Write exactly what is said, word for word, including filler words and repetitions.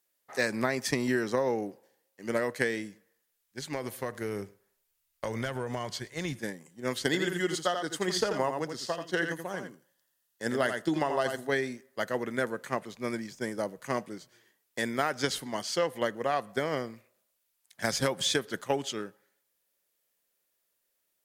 at nineteen years old and be like, okay, this motherfucker will never amount to anything. You know what I'm saying? Even if you would have stopped at twenty-seven, I went to solitary confinement. And, like, threw my life away, like, I would have never accomplished none of these things I've accomplished. And not just for myself. Like, what I've done has helped shift the culture